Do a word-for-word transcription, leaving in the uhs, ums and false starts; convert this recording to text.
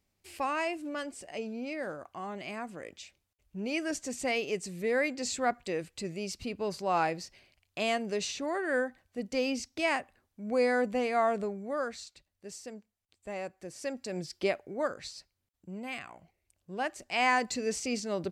five months a year on average. Needless to say, it's very disruptive to these people's lives, and the shorter the days get where they are the worst, the sim- that the symptoms get worse. Now, let's add to the seasonal